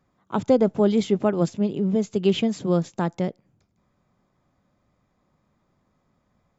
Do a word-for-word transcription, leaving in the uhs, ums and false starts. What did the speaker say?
After the police report was made investigations were started